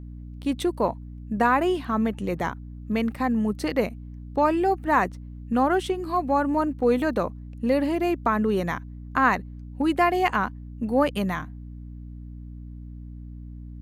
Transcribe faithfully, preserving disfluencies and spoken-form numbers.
ᱠᱤᱪᱷᱩᱠ ᱫᱟᱲᱮᱭ ᱦᱟᱢᱮᱴ ᱞᱮᱫᱟ, ᱢᱮᱱᱠᱷᱟᱱ ᱢᱩᱪᱟᱹᱫ ᱨᱮ ᱯᱚᱞᱞᱚᱵᱽ ᱨᱟᱡᱽ ᱱᱚᱨᱚᱥᱤᱝᱦᱚ ᱵᱚᱨᱢᱚᱱ ᱯᱳᱭᱞᱳ ᱫᱚ ᱞᱟᱹᱲᱦᱟᱹᱭ ᱨᱮᱭ ᱯᱟᱹᱰᱩᱭᱮᱱᱟ ᱟᱨ ᱦᱩᱭᱫᱟᱲᱮᱭᱟᱜᱼᱟ ᱜᱚᱡᱽ ᱮᱱᱟ ᱾